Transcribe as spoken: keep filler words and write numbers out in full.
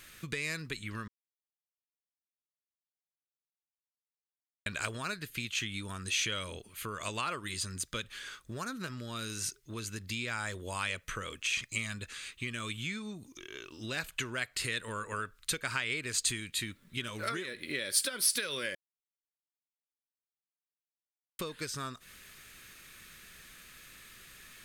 band, but you remember. And I wanted to feature you on the show for a lot of reasons, but one of them was was the D I Y approach. And, you know, you left Direct Hit or, or took a hiatus to, to you know... Oh, re- yeah, yeah, stuff's still there. Focus on...